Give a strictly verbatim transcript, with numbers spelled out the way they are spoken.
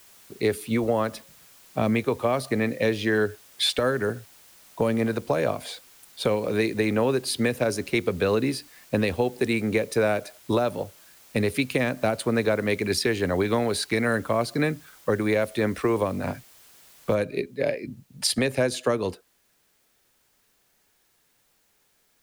if you want uh, Mikko Koskinen as your starter going into the playoffs. So they, they know that Smith has the capabilities, and they hope that he can get to that level. And if he can't, that's when they got to make a decision. Are we going with Skinner and Koskinen, or do we have to improve on that? But it, uh, Smith has struggled.